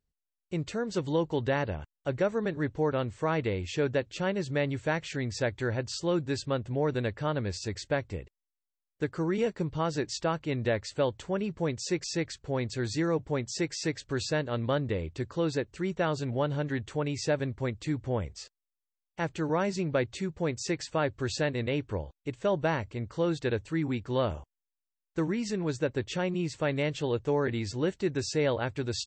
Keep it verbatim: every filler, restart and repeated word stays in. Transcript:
In terms of local data, a government report on Friday showed that China's manufacturing sector had slowed this month more than economists expected. The Korea Composite Stock Index fell twenty point six six points or zero point six six percent on Monday to close at three thousand one hundred twenty-seven point two points. After rising by two point six five percent in April, it fell back and closed at a three-week low. The reason was that the Chinese financial authorities lifted the sale after the